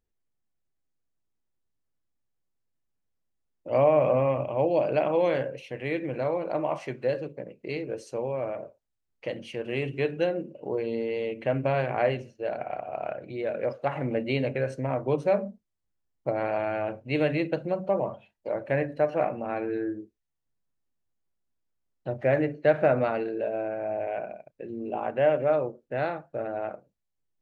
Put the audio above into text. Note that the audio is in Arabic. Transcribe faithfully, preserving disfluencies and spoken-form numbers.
اه اه هو لا هو شرير من الاول، انا ما اعرفش بدايته كانت ايه، بس هو كان شرير جدا، وكان بقى عايز آه، ي- يقتحم مدينة كده اسمها جوثام. فدي مدينة باتمان طبعا. فكان اتفق مع ال... فكان اتفق مع ال... آه، الأعداء بقى وبتاع.